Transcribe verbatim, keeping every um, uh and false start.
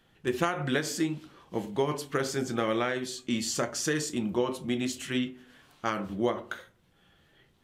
The third blessing of God's presence in our lives is success in God's ministry and work.